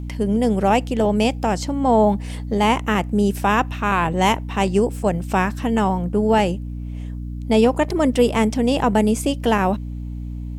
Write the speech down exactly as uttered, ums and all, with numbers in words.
ถึงหนึ่งร้อยกิโลเมตรต่อชั่วโมงและอาจมีฟ้าผ่าและพายุฝนฟ้าคะนองด้วยนายกรัฐมนตรีแอนโทนี อัลบานิซีกล่าว